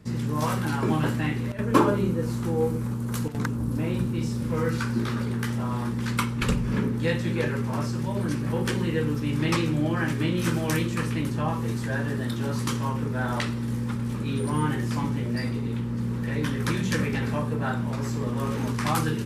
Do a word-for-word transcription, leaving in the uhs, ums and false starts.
Ron, and I want to thank everybody in the school who made this first um, get-together possible, and hopefully there will be many more and many more interesting topics rather than just talk about Iran and something negative. Okay, in the future we can talk about also a lot more positive